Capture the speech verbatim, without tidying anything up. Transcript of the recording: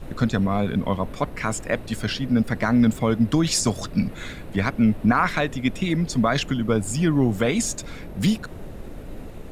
Ihr könnt ja mal in eurer Podcast-App die verschiedenen vergangenen Folgen durchsuchten. Wir hatten nachhaltige Themen, zum Beispiel über Zero Waste. Wie